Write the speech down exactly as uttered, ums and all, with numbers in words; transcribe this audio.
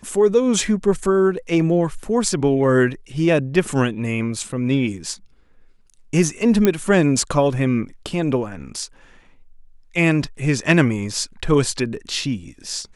For those who preferred a more forcible word, he had different names from these. His intimate friends called him Candle Ends, and his enemies Toasted Cheese.